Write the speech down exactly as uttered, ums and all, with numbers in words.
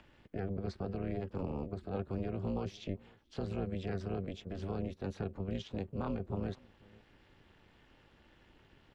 jakby gospodaruje to gospodarką nieruchomości, co zrobić, jak zrobić, by zwolnić ten cel publiczny. Mamy pomysł.